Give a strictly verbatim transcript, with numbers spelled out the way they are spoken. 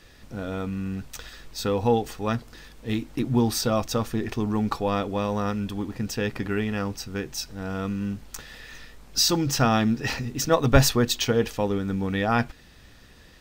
Um, so hopefully it, it will start off, it'll run quite well, and we, we can take a green out of it. Um, sometimes it's not the best way to trade following the money. I